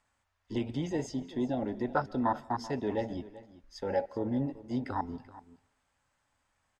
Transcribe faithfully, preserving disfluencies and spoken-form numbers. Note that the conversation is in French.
L'église est située dans le département français de l'Allier, sur la commune d'Ygrande.